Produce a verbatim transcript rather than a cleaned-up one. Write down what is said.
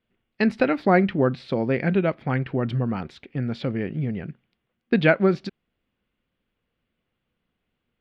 Instead of flying towards Seoul, they ended up flying towards Murmansk in the Soviet Union. The jet was